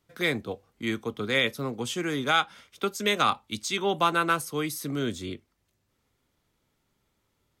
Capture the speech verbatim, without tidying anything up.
ひゃくえんということで、そのご種類が、ひとつめがいちごバナナソイスムージー。